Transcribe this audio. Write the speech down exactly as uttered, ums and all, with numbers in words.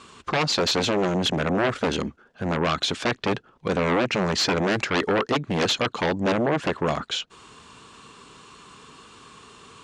Processes are known as metamorphism, and the rocks affected, whether originally sedimentary or igneous, are called metamorphic rocks.